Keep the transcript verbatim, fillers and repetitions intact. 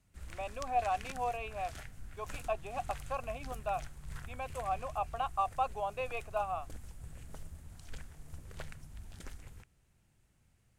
ਮੈਨੂੰ ਹੈਰਾਨੀ ਹੋ ਰਹੀ ਹੈ ਕਿਉਂਕਿ ਅਜਿਹਾ ਅਕਸਰ ਨਹੀਂ ਹੁੰਦਾ ਕਿ ਮੈਂ ਤੁਹਾਨੂੰ ਆਪਣਾ ਆਪਾ ਗੁਆਉਂਦੇ ਵੇਖਦਾ ਹਾਂ।